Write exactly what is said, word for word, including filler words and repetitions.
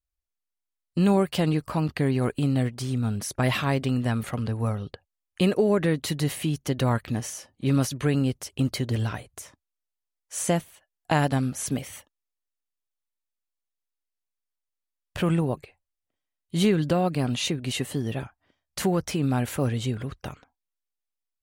Nor can you conquer your inner demons by hiding them from the world. In order to defeat the darkness, you must bring it into the light. Seth Adam Smith. Prolog. Juldagen tjugo tjugofyra, två timmar före julottan.